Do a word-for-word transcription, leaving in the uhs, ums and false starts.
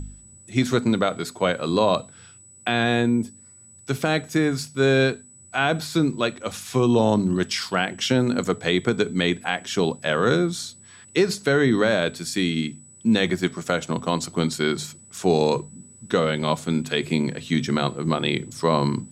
He's written about this quite a lot. And the fact is that absent like a full-on retraction of a paper that made actual errors, it's very rare to see negative professional consequences for going off and taking a huge amount of money from